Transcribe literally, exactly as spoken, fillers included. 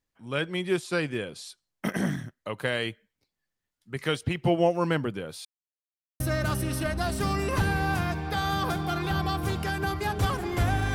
let me just say this, okay? Because people won't remember this.